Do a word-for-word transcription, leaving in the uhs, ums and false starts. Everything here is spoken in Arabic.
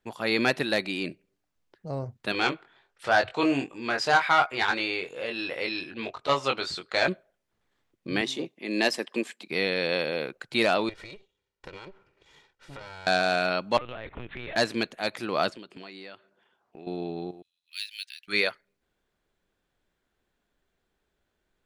مخيمات اللاجئين. اه. تمام. فهتكون مساحة يعني ال- المكتظة بالسكان. ماشي، الناس هتكون في آه، كتيرة قوي فيه. تمام. فبرضه هيكون في أزمة أكل وأزمة مية وأزمة أدوية.